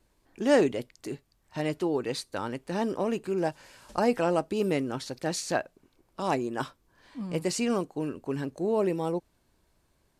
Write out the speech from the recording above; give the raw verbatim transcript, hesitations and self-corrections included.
löydetty hänet uudestaan. Että hän oli kyllä aika lailla pimennossa tässä aina. Mm. Että silloin kun, kun hän kuoli, mä